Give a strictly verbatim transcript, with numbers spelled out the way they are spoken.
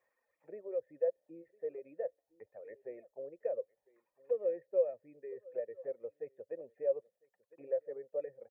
rigurosidad y celeridad, establece el comunicado. Todo esto a fin de esclarecer los hechos denunciados y las eventuales